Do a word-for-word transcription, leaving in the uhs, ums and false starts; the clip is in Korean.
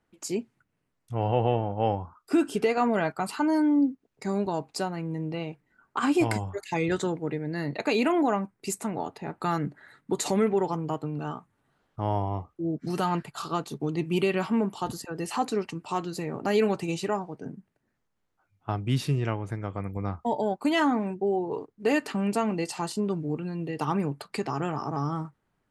있지. 어, 어, 그 기대감을 약간 사는 경우가 없지 않아 있는데 아예 어, 그걸 다 알려줘 버리면은 약간 이런 거랑 비슷한 것 같아. 약간 뭐 점을 보러 간다든가 어, 뭐 무당한테 가가지고 내 미래를 한번 봐주세요. 내 사주를 좀 봐주세요. 나 이런 거 되게 싫어하거든. 아, 미신이라고 생각하는구나. 어어 그냥 뭐 내 당장 내 자신도 모르는데 남이 어떻게 나를 알아.